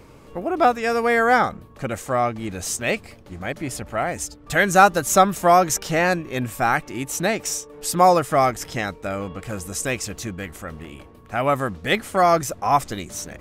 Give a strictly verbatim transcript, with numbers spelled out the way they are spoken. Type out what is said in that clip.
Or what about the other way around? Could a frog eat a snake? You might be surprised. Turns out that some frogs can, in fact, eat snakes. Smaller frogs can't, though, because the snakes are too big for them to eat. However, big frogs often eat snakes.